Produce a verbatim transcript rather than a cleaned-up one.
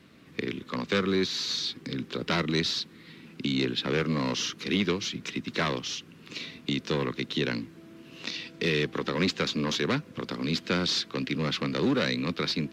El conocerles, el tratarles y el sabernos queridos y criticados y todo lo que quieran. Eh, Protagonistas no se va, Protagonistas continúa su andadura en otras